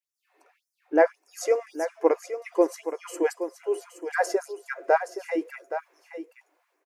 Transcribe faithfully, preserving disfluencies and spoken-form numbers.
La agrupación la corporación consiguió su estatus gracias a cantar Hey Cantar, Hey